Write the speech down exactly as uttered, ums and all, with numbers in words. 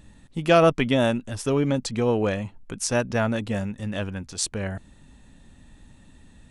He got up again, as though he meant to go away, but sat down again in evident despair.